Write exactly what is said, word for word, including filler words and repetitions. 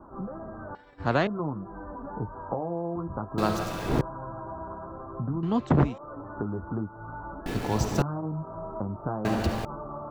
Had I known it's always at last, do not wait till it's late, because time and tide